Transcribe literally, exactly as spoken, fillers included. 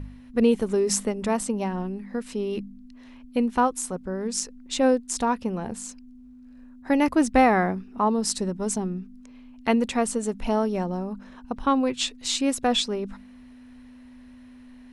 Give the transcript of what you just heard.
Beneath a loose, thin dressing gown, her feet, in felt slippers, showed stockingless. Her neck was bare, almost to the bosom, and the tresses of pale yellow, upon which she especially